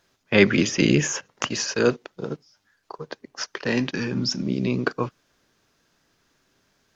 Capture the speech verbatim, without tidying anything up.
Maybe these desert birds could explain to him the meaning of